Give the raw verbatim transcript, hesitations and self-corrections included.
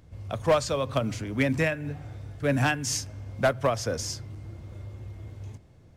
across our country. We intend to enhance that process.